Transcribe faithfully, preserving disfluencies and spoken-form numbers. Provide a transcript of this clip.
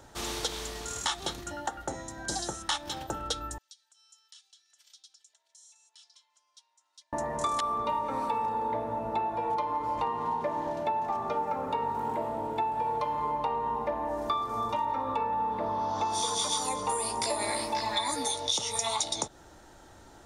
Heartbreaker on the track.